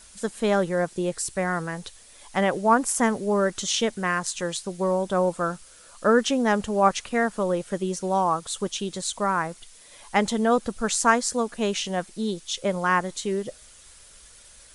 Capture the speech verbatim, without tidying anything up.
of the failure of the experiment, and at once sent word to shipmasters the world over, urging them to watch carefully for these logs which he described, and to note the precise location of each in latitude